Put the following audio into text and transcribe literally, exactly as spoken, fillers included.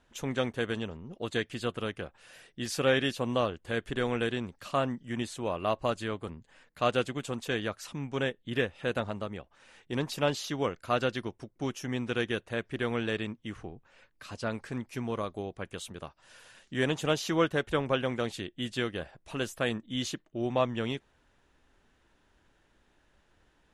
총장 대변인은 어제 기자들에게 이스라엘이 전날 대피령을 내린 칸 유니스와 라파 지역은 가자지구 전체의 약 삼분의 일에 해당한다며 이는 지난 시월 가자지구 북부 주민들에게 대피령을 내린 이후 가장 큰 규모라고 밝혔습니다. 유엔은 지난 시월 대피령 발령 당시 이 지역에 팔레스타인 이십오만 명이